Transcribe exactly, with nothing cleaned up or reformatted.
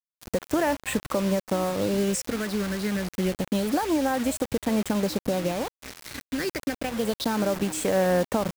architekturę. Szybko mnie to sprowadziło na ziemię, to jednak nie jest dla mnie, no ale gdzieś to pieczenie ciągle się pojawiało. No i tak naprawdę zaczęłam robić e, torty